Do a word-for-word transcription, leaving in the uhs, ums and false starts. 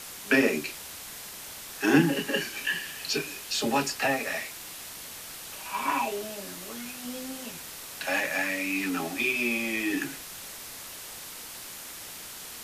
Big. Huh? so, so what's tag A? Tag A, you know, he...